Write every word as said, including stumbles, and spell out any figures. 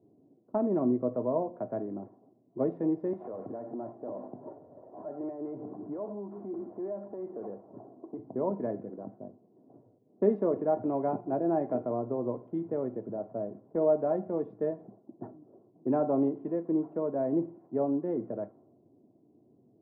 神の御言葉を語ります。ご一緒に聖書を開きましょう。はじめに、ヨブ記旧約聖書です。一章を開いてください。聖書を開くのが慣れない方はどうぞ聞いておいてください。今日は代表して、稲富秀邦兄弟に読んでいただき